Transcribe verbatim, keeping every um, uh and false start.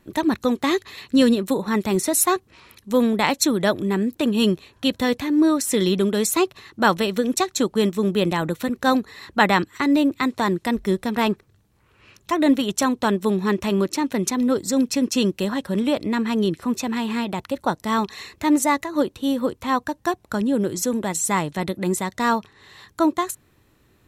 các mặt công tác, nhiều nhiệm vụ hoàn thành xuất sắc. Vùng đã chủ động nắm tình hình, kịp thời tham mưu xử lý đúng đối sách, bảo vệ vững chắc chủ quyền vùng biển đảo được phân công, bảo đảm an ninh an toàn căn cứ Cam Ranh. Các đơn vị trong toàn vùng hoàn thành một trăm phần trăm nội dung chương trình kế hoạch huấn luyện năm hai không hai hai đạt kết quả cao, tham gia các hội thi, hội thao các cấp có nhiều nội dung đoạt giải và được đánh giá cao. Công tác